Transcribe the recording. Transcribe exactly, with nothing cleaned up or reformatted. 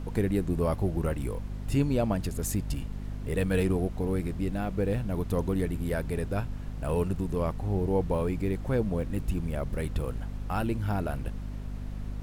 ũkĩrĩria thutha wa kũgurario. Timu ya Manchester City ĩremereirwo gũkorwo ĩgĩthiĩ na mbere na gũtongoria ligi ya Ngeretha na ũũ nĩ thutha wa kũhũrwo bao igĩrĩ kwa ĩmwe nĩ timu ya Brighton. Erling Haaland